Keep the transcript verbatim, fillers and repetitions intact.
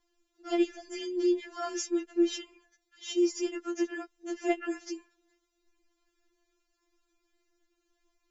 Not even the engineer was my question. She said about the, the fact crafting.